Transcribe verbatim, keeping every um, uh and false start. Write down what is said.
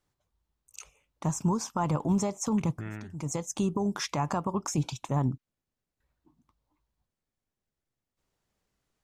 Das muss bei der Umsetzung der künftigen hm. Gesetzgebung stärker berücksichtigt werden.